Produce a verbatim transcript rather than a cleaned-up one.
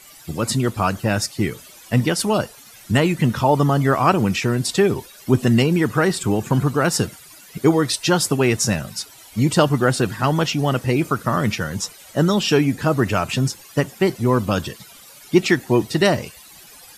What's in your podcast queue? And guess what? Now you can call them on your auto insurance too with the Name Your Price tool from Progressive. It works just the way it sounds. You tell Progressive how much you want to pay for car insurance, and they'll show you coverage options that fit your budget. Get your quote today.